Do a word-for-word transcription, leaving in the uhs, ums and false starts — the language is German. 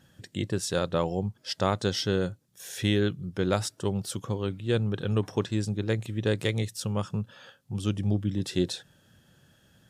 geht es ja darum, statische Fehlbelastungen zu korrigieren, mit Endoprothesen Gelenke wieder gängig zu machen, um so die Mobilität